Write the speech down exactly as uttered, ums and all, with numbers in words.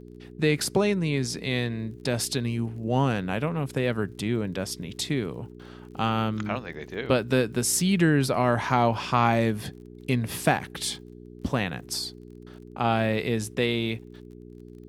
They explain these in Destiny one. I don't know if they ever do in Destiny two. Um, I don't think they do. But the, the Seeders are how Hive infect planets. Uh, is they